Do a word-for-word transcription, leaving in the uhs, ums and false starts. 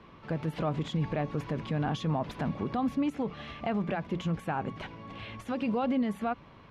katastrofičnih pretpostavki o našem opstanku. U tom smislu, evo praktičnog saveta. Svake godine svak